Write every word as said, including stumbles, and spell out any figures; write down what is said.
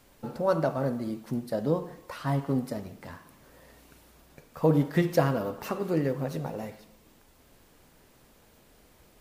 통한다고 하는데 이 궁자도 달 궁자니까 거기 글자 하나만 파고들려고 하지 말라.